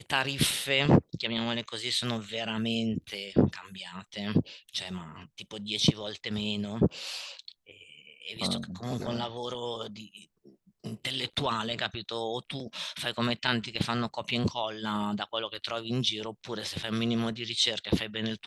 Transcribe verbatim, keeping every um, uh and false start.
tariffe, chiamiamole così, sono veramente cambiate, cioè ma tipo dieci volte meno. E, e visto Ah, che comunque è un okay. lavoro di intellettuale, capito? O tu fai come tanti che fanno copia e incolla da quello che trovi in giro, oppure se fai un minimo di ricerca e fai bene il